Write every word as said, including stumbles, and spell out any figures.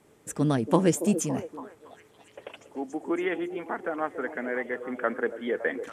Cu noi, povestiți-ne! Cu bucurie și din partea noastră că ne regăsim ca între prieteni.